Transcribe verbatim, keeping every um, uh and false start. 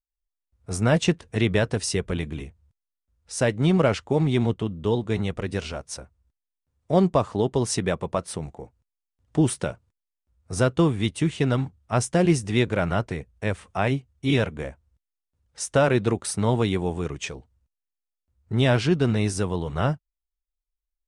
Значит, ребята все полегли. С одним рожком ему тут долго не продержаться. Он похлопал себя по подсумку. Пусто. Зато в Витюхином остались две гранаты эф ай и эр гэ. Старый друг снова его выручил. Неожиданно из-за валуна